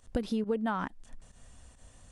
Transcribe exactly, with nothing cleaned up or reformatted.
But he would not.